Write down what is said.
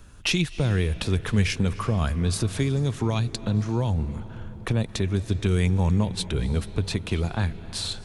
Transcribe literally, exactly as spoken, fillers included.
Chief barrier to the commission of crime is the feeling of right and wrong, connected with the doing or not doing of particular acts.